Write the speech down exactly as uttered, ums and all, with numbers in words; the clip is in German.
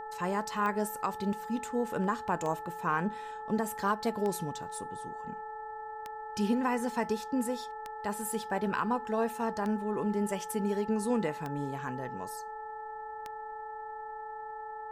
Feiertages auf den Friedhof im Nachbardorf gefahren, um das Grab der Großmutter zu besuchen. Die Hinweise verdichten sich, dass es sich bei dem Amokläufer dann wohl um den sechzehnjährigen Sohn der Familie handeln muss.